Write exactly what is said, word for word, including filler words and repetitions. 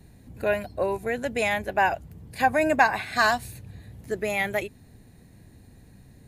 going over the band, about covering about half the band that you